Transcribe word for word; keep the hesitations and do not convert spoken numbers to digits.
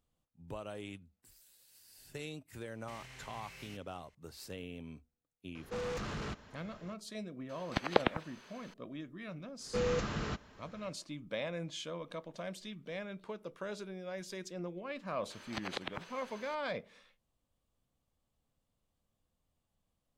but I think they're not talking about the same evil. I'm not, I'm not saying that we all agree on every point, but we agree on this. I've been on Steve Bannon's show a couple times. Steve Bannon put the President of the United States in the White House a few years ago. A powerful guy.